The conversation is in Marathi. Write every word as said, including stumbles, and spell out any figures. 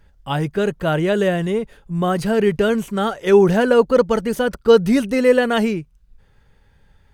आयकर कार्यालयाने माझ्या रिटर्न्सना एवढ्या लवकर प्रतिसाद कधीच दिलेला नाही.